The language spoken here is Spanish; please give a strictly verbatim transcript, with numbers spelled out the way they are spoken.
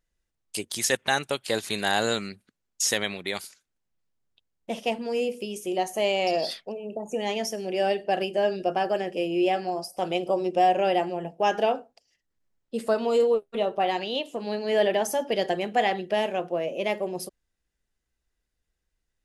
que quise tanto que al final mm, se me murió. Es que es muy difícil. Hace un, casi un año se murió el perrito de mi papá con el que vivíamos también con mi perro, éramos los cuatro. Y fue muy duro para mí, fue muy, muy doloroso, pero también para mi perro, pues era como su